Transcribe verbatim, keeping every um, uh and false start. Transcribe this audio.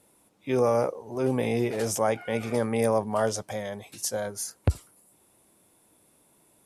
Ulalume is like making a meal of marzipan, he says.